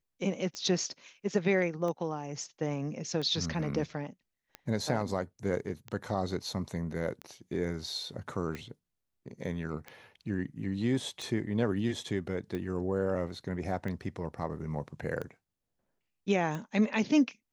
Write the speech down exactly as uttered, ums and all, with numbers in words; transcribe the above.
it, it's just, it's a very localized thing. So it's just mm-hmm. kind of different. And it sounds um, like that it, because it's something that is occurs and you're, you're, you're used to, you're never used to, but that you're aware of it's going to be happening. People are probably more prepared. Yeah. I mean, I think